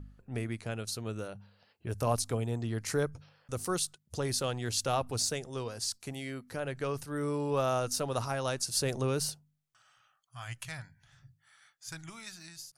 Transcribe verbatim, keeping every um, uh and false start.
maybe kind of some of the your thoughts going into your trip. The first place on your stop was Saint Louis. Can you kind of go through uh, some of the highlights of Saint Louis? I can. Saint Louis is